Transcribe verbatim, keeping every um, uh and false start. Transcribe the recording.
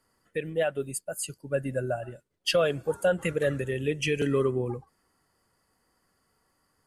permeato di spazi occupati dall'aria, ciò è importante per rendere leggero il loro volo.